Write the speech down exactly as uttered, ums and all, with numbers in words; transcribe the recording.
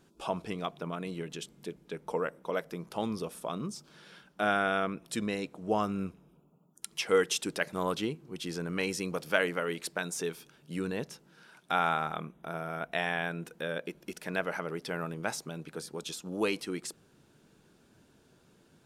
pumping up the money. You're just they're correct, collecting tons of funds um, to make one church to technology, which is an amazing but very, very expensive unit. Um, uh, and uh, it, it can never have a return on investment because it was just way too expensive.